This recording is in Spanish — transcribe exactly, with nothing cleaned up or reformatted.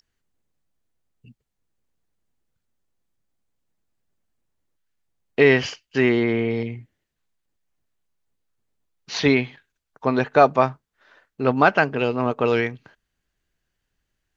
Este, sí, cuando escapa, lo matan, creo, no me acuerdo bien.